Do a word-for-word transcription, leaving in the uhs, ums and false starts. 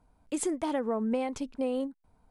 Isn't that a romantic name?